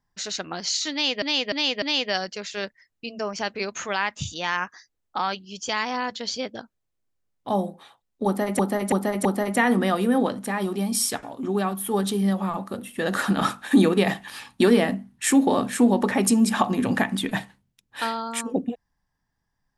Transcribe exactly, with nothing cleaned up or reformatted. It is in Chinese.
是什么室内的、内的、内的、内的，就是运动一下，比如普拉提呀、呃瑜伽呀这些的。哦，我在我在我在我在家就没有，因为我的家有点小，如果要做这些的话，我个觉得可能有点有点舒活舒活不开筋脚那种感觉，舒嗯，活不。